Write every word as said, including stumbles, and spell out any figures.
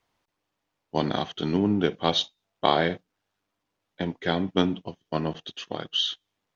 One afternoon they passed by encampment of one of the tribes.